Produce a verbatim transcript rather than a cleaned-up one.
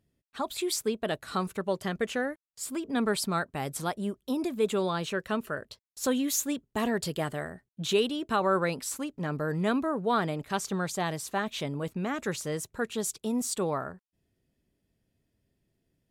helps you sleep at a comfortable temperature. Sleep Number smart beds let you individualize your comfort, so you sleep better together. J D Power ranks Sleep Number number one in customer satisfaction with mattresses purchased in-store.